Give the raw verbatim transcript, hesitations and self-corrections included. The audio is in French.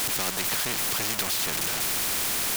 par décret présidentiel.